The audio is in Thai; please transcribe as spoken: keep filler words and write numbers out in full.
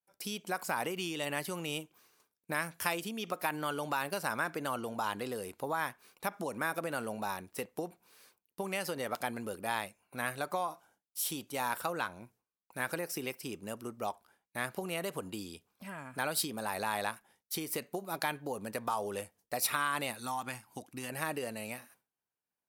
ที่รักษาได้ดีเลยนะช่วงนี้นะใครที่มีประกันนอนโรงพยาบาลก็สามารถไปนอนโรงพยาบาลได้เลยเพราะว่าถ้าปวดมากก็ไปนอนโรงพยาบาลเสร็จปุ๊บพวกนี้ส่วนใหญ่ประกันมันเบิกได้นะแล้วก็ฉีดยาเข้าหลังนะเขาเรียก selective nerve root block นะพวกนี้ได้ผลดีนะเราฉีดมาหลายรายละฉีดเสร็จปุ๊บอาการปวดมันจะเบาเลยแต่ชาเนี่ยรอไปหกเดือนห้าเดือนอะไรเงี้ย